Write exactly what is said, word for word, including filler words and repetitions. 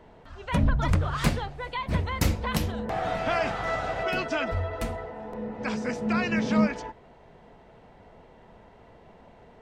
Die Welt verbrennt Oase für Geld in Miltons Tasche. Hey, Milton! Das ist deine Schuld!